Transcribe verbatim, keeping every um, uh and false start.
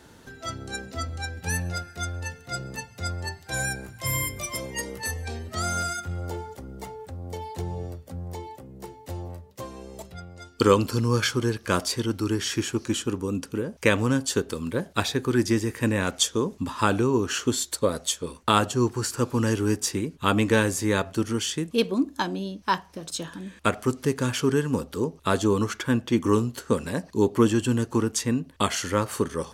রংধনু আসরের কাছের ও দূরের শিশু কিশোর বন্ধুরা, কেমন আছো তোমরা? আশা করি যে যেখানে আছো ভালো ও সুস্থ আছো। আজও উপস্থাপনায় রয়েছি আমি গাজী আব্দুর রশিদ এবং আমি আক্তার জাহান। আর প্রত্যেক আসরের মতো আজও অনুষ্ঠানটি গ্রন্থনা ও প্রযোজনা করেছেন আশরাফুর রহমান।